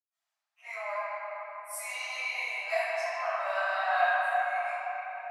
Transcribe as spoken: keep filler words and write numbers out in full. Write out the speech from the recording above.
Qué bueno. Sí, la escuché acordar, sí.